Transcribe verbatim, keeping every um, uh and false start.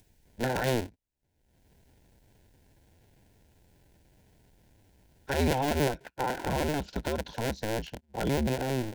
نوعين. ايوه هقول لك هقول لك افتكرت خلاص يا باشا. ايوبي قال